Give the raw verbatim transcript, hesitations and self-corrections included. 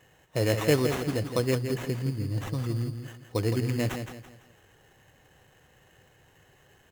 Elle achève aussi la troisième décennie des Nations Unies pour l'élimination